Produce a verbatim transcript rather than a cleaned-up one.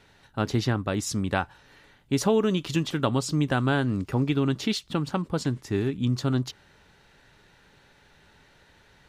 제시한 바 있습니다. 이 서울은 이 기준치를 넘었습니다만 경기도는 칠십 점 삼 퍼센트, 인천은